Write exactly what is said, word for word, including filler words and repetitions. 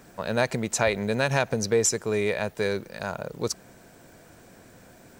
and that can be tightened, and that happens basically at the uh, what's